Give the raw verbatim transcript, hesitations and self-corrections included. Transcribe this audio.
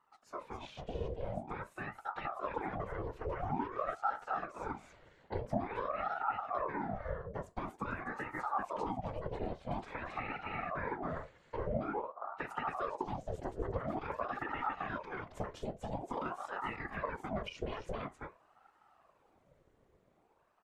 zu verstehen ist, dass es ganz allein seine Vergangenheit ist. Zum Beispiel das Beste an diesem Ausdruck natürlich wird hergeben. Jetzt geht es auch darum, dass das Problem einfach die Gelegenheit akzeptiert, so ist, als eine Schmerzgrenze.